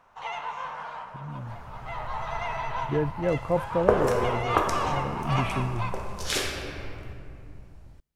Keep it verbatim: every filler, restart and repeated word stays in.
Ya, ya kapkara ya. Düşündüm.